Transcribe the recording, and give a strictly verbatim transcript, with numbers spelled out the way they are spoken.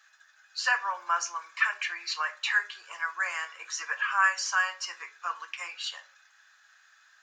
Several Muslim countries like Turkey and Iran exhibit high scientific publication.